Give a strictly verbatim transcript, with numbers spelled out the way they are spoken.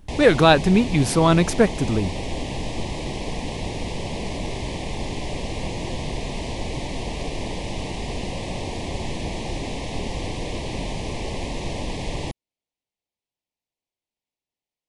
We are glad to meet you so unexpectedly.